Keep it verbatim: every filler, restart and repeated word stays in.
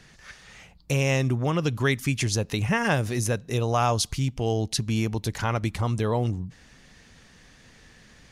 And one of the great features that they have is that it allows people to be able to kind of become their own